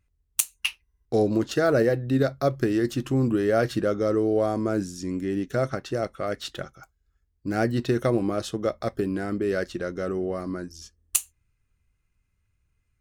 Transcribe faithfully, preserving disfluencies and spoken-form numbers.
Omukyala yaddira apo ey'ekitundu eya kiragala ow'amazzi ng'eriko akati aka kitaka n'agiteeka mu maaso ga apo ennamba eya kiragala ow'amazzi.